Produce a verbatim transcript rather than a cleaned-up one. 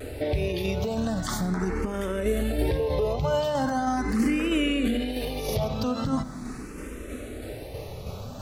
ඊදෙන සඳ පායන ඔබම රාත්‍රී සතුටු